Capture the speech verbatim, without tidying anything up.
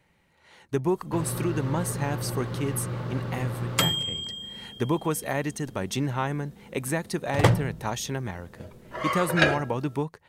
The book goes through the must-haves for kids in every decade. The book was edited by Gene Hyman, executive editor at Taschen America. He tells me more about the book